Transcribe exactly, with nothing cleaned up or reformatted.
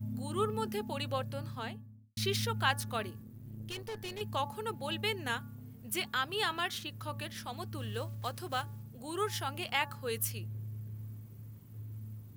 গুরুর মধ্যে পরিবর্তন হয়, শিষ্য কাজ করে, কিন্তু তিনি কখনো বলবেন না যে আমি আমার শিক্ষকের সমতুল্য অথবা গুরুর সঙ্গে এক হয়েছি।